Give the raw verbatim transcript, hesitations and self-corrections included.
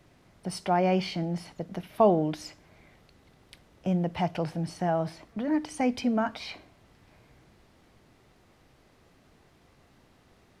the striations, the, the folds in the petals themselves. I don't have to say too much.